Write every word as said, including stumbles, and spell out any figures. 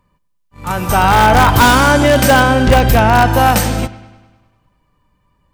Antara Anyer dan Jakarta